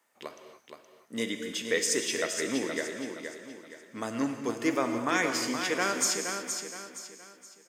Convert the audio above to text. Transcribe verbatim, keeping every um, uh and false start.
Nelle principesse c'era penuria, ma non poteva mai sincerarsi